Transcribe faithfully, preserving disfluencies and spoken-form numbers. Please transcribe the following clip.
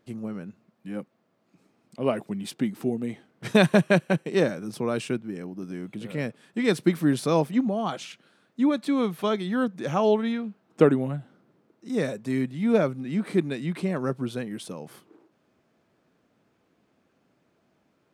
women. Yep. I like when you speak for me. Yeah, that's what I should be able to do because yeah. you can't you can't speak for yourself. You mosh. You went to a fucking. You're how old are you? thirty-one. Yeah, dude. You have you couldn't you can't represent yourself.